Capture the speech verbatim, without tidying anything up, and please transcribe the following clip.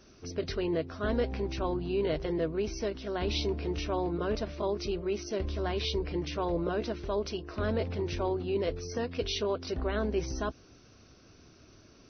between the climate control unit and the recirculation control motor. Faulty recirculation control motor, faulty climate control unit circuit short to ground. This sub